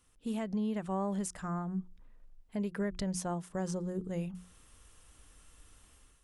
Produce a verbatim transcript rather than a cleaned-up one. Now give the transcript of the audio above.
He had need of all his calm, and he gripped himself resolutely.